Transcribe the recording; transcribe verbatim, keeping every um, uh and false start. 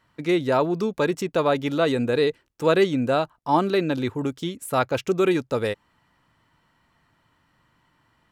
ನಿಮಗೆ ಯಾವುದೂ ಪರಿಚಿತವಾಗಿಲ್ಲ ಎಂದರೆ ತ್ವರೆಯಿಂದ ಆನ್ಲೈನ್ನಲ್ಲಿ ಹುಡುಕಿ ಸಾಕಷ್ಟು ದೊರೆಯುತ್ತವೆ.